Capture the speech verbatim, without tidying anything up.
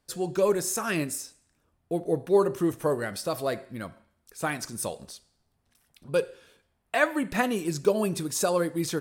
will go to science or, or board-approved programs, stuff like, you know, science consultants. But every penny is going to accelerate research